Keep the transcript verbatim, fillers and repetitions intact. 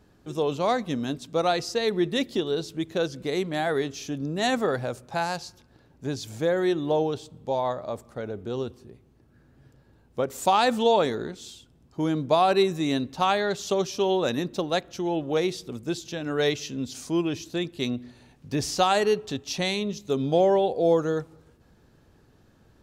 of those arguments, but I say ridiculous because gay marriage should never have passed this very lowest bar of credibility. But five lawyers who embody the entire social and intellectual waste of this generation's foolish thinking decided to change the moral order